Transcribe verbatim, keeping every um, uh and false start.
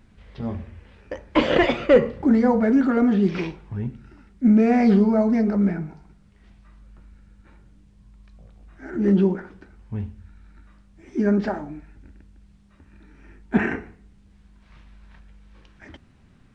Conegueu Pedra Calamasico? Oui. Mai jugueu bien amb meu. Era ben jugat. Oui. I dansàvem.